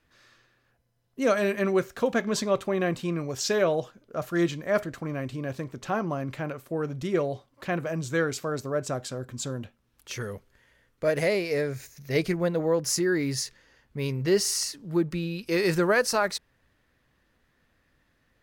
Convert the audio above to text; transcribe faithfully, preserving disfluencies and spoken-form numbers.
You know, and, and with Kopech missing all twenty nineteen and with Sale a free agent after twenty nineteen, I think the timeline kind of for the deal kind of ends there as far as the Red Sox are concerned. True. But hey, if they could win the World Series, I mean, this would be, if the Red Sox